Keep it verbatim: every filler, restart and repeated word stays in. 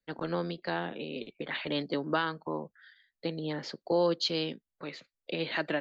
económica, eh, era gerente de un banco, tenía su coche, pues es atractivo